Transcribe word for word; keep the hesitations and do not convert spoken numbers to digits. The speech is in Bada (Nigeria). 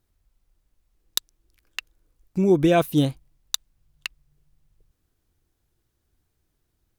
Kúngo be afiɛ